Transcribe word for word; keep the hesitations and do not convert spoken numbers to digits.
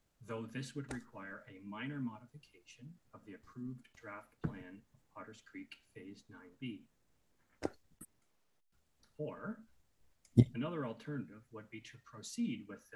though this would require a minor modification of the approved draft plan of Potters Creek Phase nine B. Or another alternative would be to proceed with